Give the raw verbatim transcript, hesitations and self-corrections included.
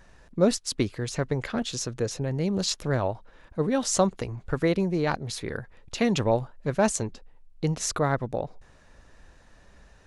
Most speakers have been conscious of this in a nameless thrill, a real something pervading the atmosphere, tangible, evanescent, indescribable.